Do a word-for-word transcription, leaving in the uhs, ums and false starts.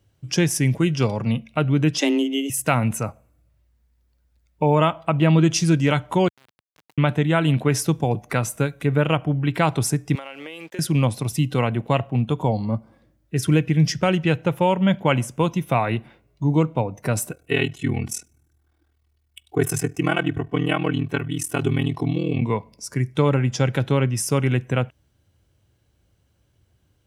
Successe in quei giorni a due decenni di distanza. Ora abbiamo deciso di raccogliere il materiale in questo podcast che verrà pubblicato settimanalmente sul nostro sito radioquar punto com e sulle principali piattaforme quali Spotify, Google Podcast e iTunes. Questa settimana vi proponiamo l'intervista a Domenico Mungo, scrittore e ricercatore di storia e letteratura.